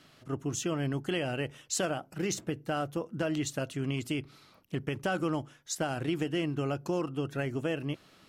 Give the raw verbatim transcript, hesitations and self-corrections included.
propulsione nucleare sarà rispettato dagli Stati Uniti. Il Pentagono sta rivedendo l'accordo tra i governi